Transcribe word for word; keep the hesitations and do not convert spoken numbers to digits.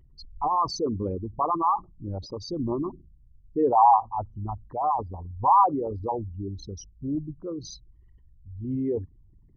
A Assembleia do Paraná, nesta semana, terá aqui na casa várias audiências públicas de